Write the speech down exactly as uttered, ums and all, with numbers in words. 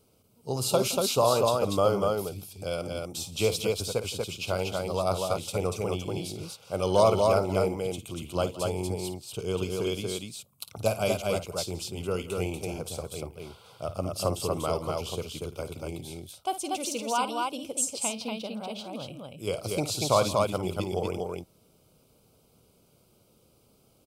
Well, the social, well, social science, science at the moment, moment um, suggests that perceptions have changed in the last, say, ten or twenty years, and a lot, a lot of young, young men, particularly late teens to early thirties, that age bracket seems to be very keen to have something, uh, um, some sort of male contraceptive that they can use. That's interesting. Why do you think it's changing generationally? Yeah, I think society is becoming a bit more